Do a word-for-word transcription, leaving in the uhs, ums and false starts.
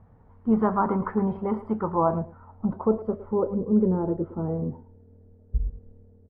Dieser war dem König lästig geworden und kurz davor in Ungnade gefallen.